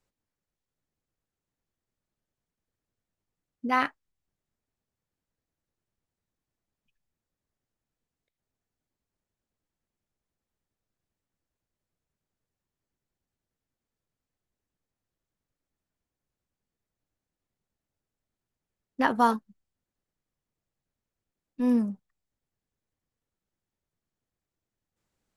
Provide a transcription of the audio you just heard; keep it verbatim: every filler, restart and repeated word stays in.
Dạ. Dạ vâng. Ừ.